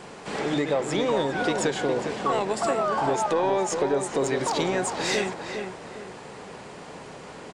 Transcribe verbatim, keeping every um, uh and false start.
Legalzinho? O que, que você achou? Ah, gostei. Gostou? Escolheu as suas revistinhas? Sim.